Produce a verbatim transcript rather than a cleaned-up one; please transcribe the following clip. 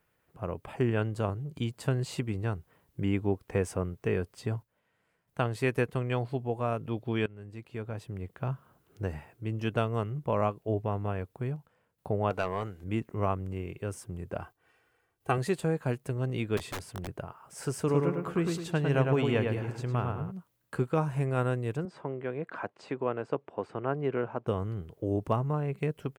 바로 팔 년 전 이천십이 년 미국 대선 때였지요. 당시의 대통령 후보가 누구였는지 기억하십니까? 네, 민주당은 버락 오바마였고요. 공화당은 밋 럼니였습니다. 당시 저의 갈등은 이것이었습니다. 스스로를 크리스천이라고 이야기하지만 그가 행하는 일은 성경의 가치관에서 벗어난 일을 하던 오바마에게